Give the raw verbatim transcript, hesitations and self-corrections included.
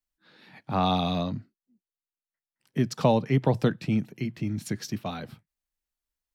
Um, it's called April thirteenth, eighteen sixty-five.